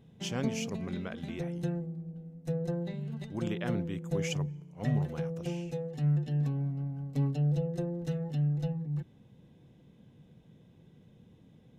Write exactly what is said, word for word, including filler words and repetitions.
عشان يشرب من الماء اللي يحيي، واللي آمن بيك ويشرب عمره ما يعطش.